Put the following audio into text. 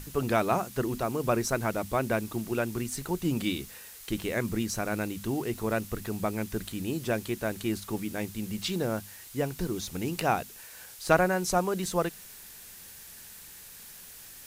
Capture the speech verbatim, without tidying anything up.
penggalak terutama barisan hadapan dan kumpulan berisiko tinggi. K K M beri saranan itu ekoran perkembangan terkini jangkitan kes COVID sembilan belas di China yang terus meningkat. Saranan sama disuarakan